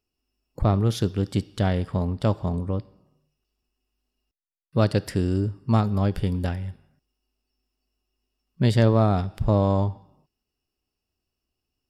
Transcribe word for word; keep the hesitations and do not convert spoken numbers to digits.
ความรู้สึกหรือจิตใจของเจ้าของรถว่าจะถือมากน้อยเพียงใดไม่ใช่ว่าพอ